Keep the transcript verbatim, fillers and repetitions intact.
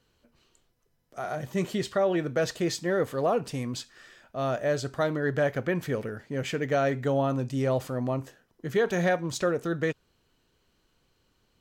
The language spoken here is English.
I think he's probably the best case scenario for a lot of teams uh, as a primary backup infielder. You know, should a guy go on the D L for a month, if you have to have him start at third base,